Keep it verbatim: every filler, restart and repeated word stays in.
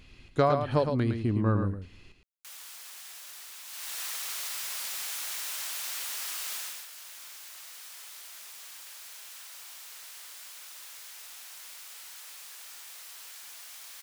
God help me, he murmured.